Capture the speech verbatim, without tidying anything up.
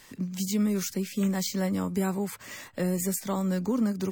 Widzimy już w tej chwili nasilenie objawów ze strony górnych dróg